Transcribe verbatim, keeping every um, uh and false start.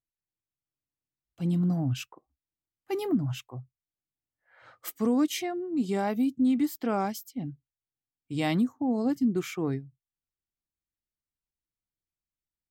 Понемножку, понемножку. Впрочем, я ведь не бесстрастен. Я не холоден душою.